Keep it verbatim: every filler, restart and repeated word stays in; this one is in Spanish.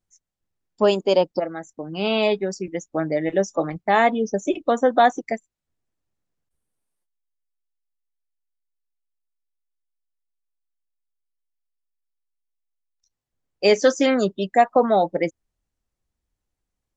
puede interactuar más con ellos y responderle los comentarios, así, cosas básicas. Eso significa como ofrecer